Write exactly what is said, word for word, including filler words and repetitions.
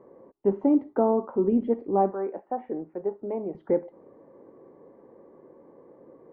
The Saint Gall Collegiate Library accession for this manuscript